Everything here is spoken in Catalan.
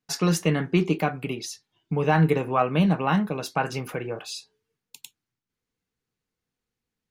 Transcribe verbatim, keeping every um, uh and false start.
Els mascles tenen pit i cap gris, mudant gradualment a blanc a les parts inferiors.